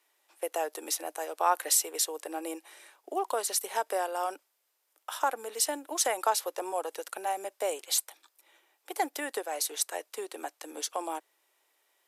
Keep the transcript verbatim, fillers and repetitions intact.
vetäytymisenä tai jopa aggressiivisuutena, niin ulkoisesti häpeällä on harmillisen usein kasvot ja muodot, jotka näemme peilistä. Miten tyytyväisyys tai tyytymättömyys omaan